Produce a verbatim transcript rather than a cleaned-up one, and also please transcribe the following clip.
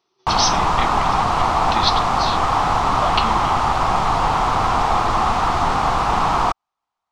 to see everything from a distance, like you do.